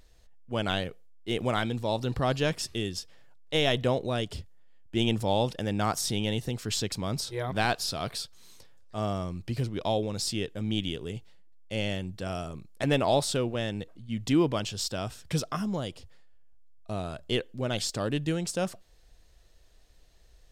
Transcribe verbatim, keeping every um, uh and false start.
when I it, when I'm involved in projects is, A, I don't like being involved and then not seeing anything for six months. Yeah. That sucks. Um, because we all want to see it immediately. And, um, and then also when you do a bunch of stuff, cause I'm like, uh, it, when I started doing stuff,